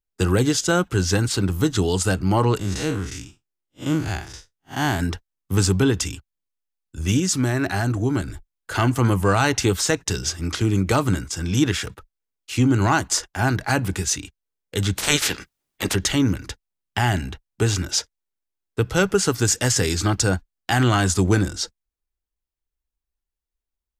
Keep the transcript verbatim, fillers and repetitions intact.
The register presents individuals that model integrity, impact, and visibility. These men and women come from a variety of sectors, including governance and leadership, human rights and advocacy, education, entertainment, and business. The purpose of this essay is not to analyze the winners,